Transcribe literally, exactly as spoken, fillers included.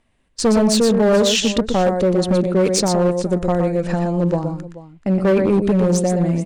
So when Sir Bors should depart, there was made great sorrow for the parting of Helin le Blanc, and great weeping was there made.